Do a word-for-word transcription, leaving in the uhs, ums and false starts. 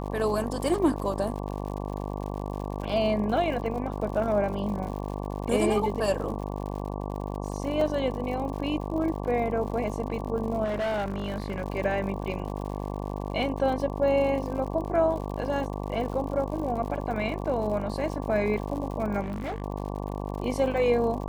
Pero bueno, ¿tú tienes mascotas? Eh, no, yo no tengo mascotas ahora mismo. ¿Tú eh, tienes un perro? Sí, o sea, yo tenía un pitbull, pero pues ese pitbull no era mío, sino que era de mi primo. Entonces pues lo compró, o sea, él compró como un apartamento, o no sé, se fue a vivir como con la mujer y se lo llevó.